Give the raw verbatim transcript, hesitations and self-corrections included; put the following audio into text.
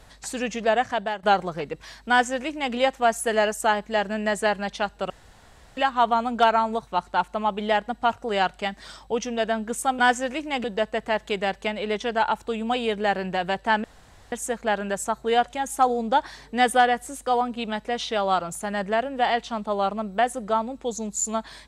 sürücülərə xəbərdarlıq edib. Nazirlik nəqliyyat vasitələri sahiblərinin nəzərinə çatdırır. ilə havanın qaranlıq vaxtı avtomobillərini parklayarkən, o cümlədən qısa Nazirlik nəqliyyat müddətdə tərk edərkən, eləcə də avtoyuma yerlərində və təmir sexlərində saxlayarkən salonda nəzarətsiz qalan qiymətli əşyaların, sənədlərin və əl çantalarının bəzi qanun pozuntusuna